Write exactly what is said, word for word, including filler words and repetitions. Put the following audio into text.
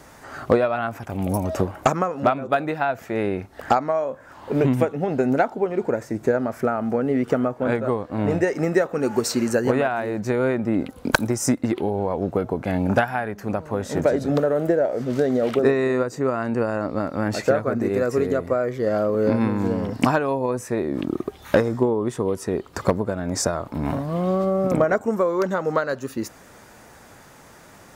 oya baramfata mu mugongo tu bandi hafi ama nkunda narakubonye uri kurasirikira amaflambo nibiki amakontra ninde ninde yakunegosiriza oya jewe ndi ndi C E O wa Ugwego Gang ndahari tunda Porsche umuntu arondera uzenya Ugwego eh baci banje banshikira kwandikira kuri ya page yawe hariho hose ego bishobotse tukavugana ni sawa mana kurumva wewe nta mu manager ufise